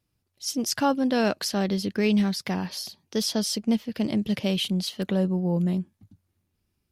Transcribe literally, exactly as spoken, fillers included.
Since carbon dioxide is a greenhouse gas, this has significant implications for global warming.